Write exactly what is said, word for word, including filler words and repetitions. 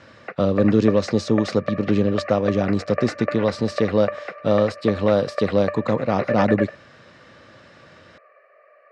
Vendoři vlastně jsou slepí, protože nedostávají žádné statistiky vlastně z těchto z těchto z těchto jako rádoby.